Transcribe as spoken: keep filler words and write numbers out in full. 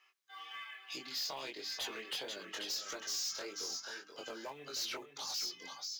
He decided to return to his friend's stable for the longest route possible.